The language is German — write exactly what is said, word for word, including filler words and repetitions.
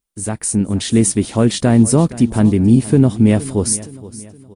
Sachsen und Schleswig-Holstein sorgt die Pandemie für noch mehr Frust.